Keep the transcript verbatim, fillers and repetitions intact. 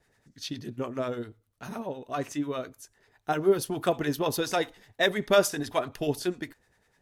she did not know how I T worked. And we were a small company as well. So it's like every person is quite important because